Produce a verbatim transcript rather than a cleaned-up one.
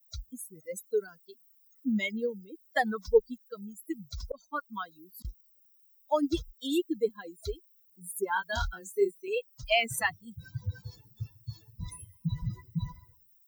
इस रेस्तोरां के मेन्यू में तनव्वो की कमी से बहुत मायूस हूँ और ये एक दिहाई से ज्यादा अरसे से ऐसा ही है।